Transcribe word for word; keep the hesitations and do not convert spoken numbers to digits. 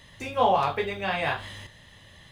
จริงเหรอวะเป็นยังไงอ่ะ